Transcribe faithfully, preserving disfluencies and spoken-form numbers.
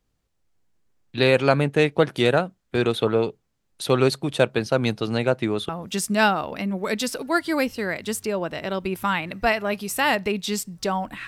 Leer la mente de cualquiera, pero solo, solo escuchar pensamientos negativos. Oh, just know and w- just work your way through it. Just deal with it. It'll be fine. But like you said, they just don't